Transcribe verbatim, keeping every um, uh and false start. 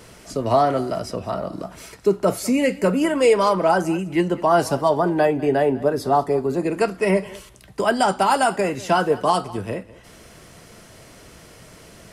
सुभान अल्लाह सुभान अल्लाह। तो तफसीर कबीर में इमाम राजी जिल्द पाँच सफ़ा एक सौ निन्यानवे पर इस वाक़े को जिक्र करते हैं। तो अल्लाह ताला का इरशाद पाक जो है